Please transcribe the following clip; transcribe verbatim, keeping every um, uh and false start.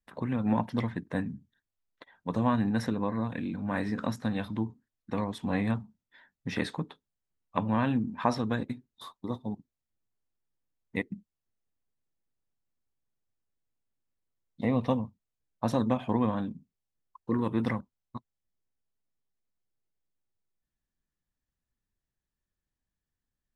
كل مجموعة بتضرب في التانية. وطبعا الناس اللي بره اللي هم عايزين أصلا ياخدوا الدورة العثمانية مش هيسكتوا. أبو معلم حصل بقى إيه؟ رقم إيه؟ أيوة طبعا. حصل بقى حروب يا معلم. كله بقى بيضرب.